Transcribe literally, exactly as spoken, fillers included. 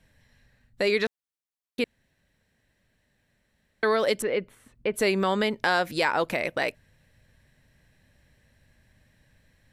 that you're just it's it's it's a moment of yeah okay like